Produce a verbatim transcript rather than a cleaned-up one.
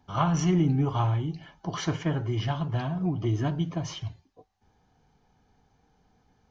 raser les murailles pour se faire des jardins ou des habitations.